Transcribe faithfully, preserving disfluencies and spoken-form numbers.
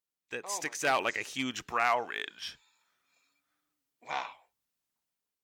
that oh sticks out like a huge brow ridge. Wow.